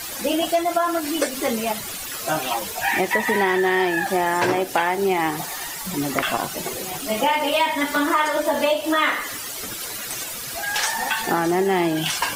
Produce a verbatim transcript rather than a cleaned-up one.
Dili ka na ba magbibisan yan? Ito si nanay. Siya nanay pa niya. Nadaka ako. Nagagayat na panghalo sa bake mat. Ah, nanay.